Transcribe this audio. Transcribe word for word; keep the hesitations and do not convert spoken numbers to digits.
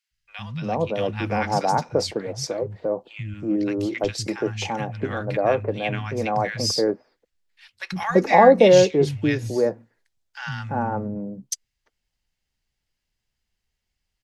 know that, like, know you that don't like, you have don't have access to access this, to right? this, So right? So you, like, you, you're like just you kind of just kind of shooting in the shoot in the dark, and, dark, and you know, then I you know think I think there's, there's like, are like there are there issues issues with, with um, um